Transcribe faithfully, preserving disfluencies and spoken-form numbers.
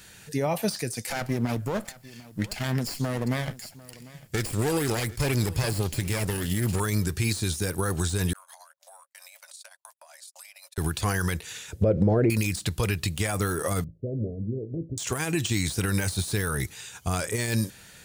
The office gets a copy of my book, Retirement Smart America. It's really like putting the puzzle together. You bring the pieces that represent your hard work and even sacrifice leading to retirement. But Marty needs to put it together. Uh, someone, you know, with the strategies that are necessary. Uh, and